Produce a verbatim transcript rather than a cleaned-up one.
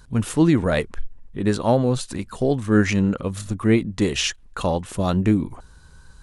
When fully ripe, it is almost a cold version of the great dish called fondue.